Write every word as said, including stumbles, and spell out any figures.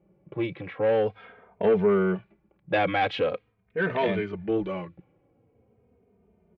complete control over that matchup. Aaron Holiday's a bulldog.